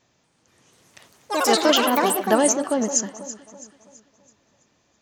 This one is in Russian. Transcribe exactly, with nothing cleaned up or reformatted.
Я тоже рада. Давай знакомиться.